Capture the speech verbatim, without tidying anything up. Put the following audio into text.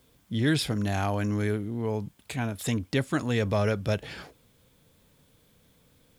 years from now, and we will kind of think differently about it. But